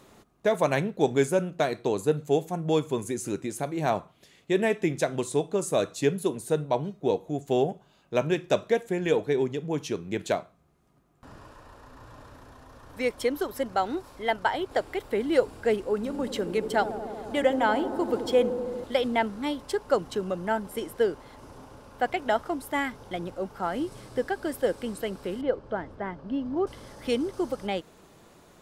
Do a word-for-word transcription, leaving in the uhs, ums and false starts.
Theo phản ánh của người dân tại tổ dân phố Phan Bôi, phường Dị Sử, thị xã Mỹ Hào, hiện nay tình trạng một số cơ sở chiếm dụng sân bóng của khu phố làm nơi tập kết phế liệu gây ô nhiễm môi trường nghiêm trọng. Việc chiếm dụng sân bóng làm bãi tập kết phế liệu gây ô nhiễm môi trường nghiêm trọng. Điều đáng nói, khu vực trên lại nằm ngay trước cổng trường mầm non Dị Sử và cách đó không xa là những ống khói từ các cơ sở kinh doanh phế liệu tỏa ra nghi ngút, khiến khu vực này